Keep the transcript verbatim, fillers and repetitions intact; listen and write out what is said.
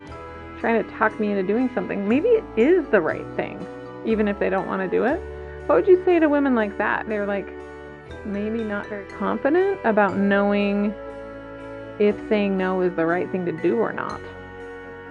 trying to talk me into doing something. Maybe it is the right thing, even if they don't want to do it. What would you say to women like that? They're like maybe not very confident about knowing if saying no is the right thing to do or not.